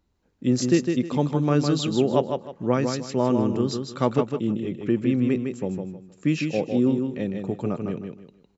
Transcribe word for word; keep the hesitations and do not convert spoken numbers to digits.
Instead, the compromisers roll up rice flour noodles covered in a gravy made from fish or eel and coconut milk.